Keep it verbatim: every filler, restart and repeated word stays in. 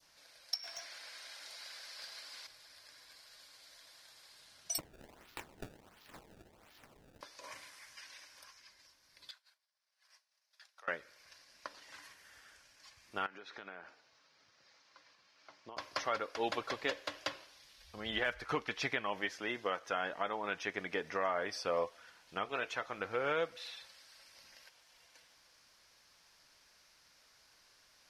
Great. Now I'm just gonna not try to overcook it. I mean, you have to cook the chicken obviously, but I, I don't want the chicken to get dry, so now I'm gonna chuck on the herbs.